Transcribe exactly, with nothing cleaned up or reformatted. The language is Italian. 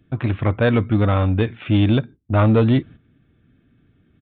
anche il fratello più grande, Phil, dandogli